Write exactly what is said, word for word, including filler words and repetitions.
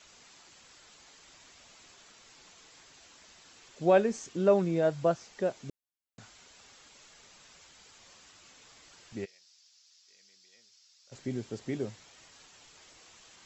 ¿Cuál es la unidad básica de... Bien, bien, bien, bien. Estás pilo, estás pilo.